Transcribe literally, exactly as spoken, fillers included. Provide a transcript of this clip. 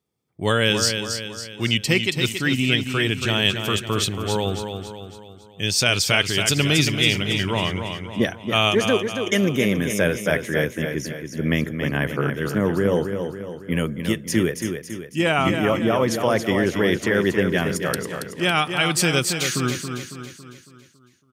Whereas, Whereas when you take when you it take to three D and create a giant first-person world, and it's satisfactory, it's an amazing game, don't get me wrong. Yeah, yeah. Uh, there's no, there's no in the game is satisfactory, I think, is, is the main complaint I've heard. There's no real, you know, get to it. Yeah. You, you, you always feel like you're just ready to tear everything down and start over. Yeah, I would say that's true.